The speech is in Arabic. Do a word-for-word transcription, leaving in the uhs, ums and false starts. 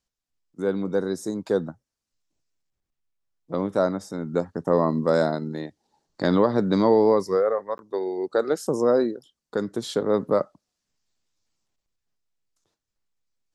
زي المدرسين كده. بموت على نفسي من الضحك طبعا بقى يعني. كان الواحد دماغه وهو صغيرة برضه، وكان لسه صغير، كانت الشباب بقى.